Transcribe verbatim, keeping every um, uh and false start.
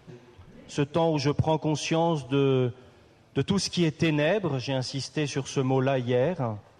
Ce temps où je prends conscience de, de tout ce qui est ténèbres, j'ai insisté sur ce mot-là hier,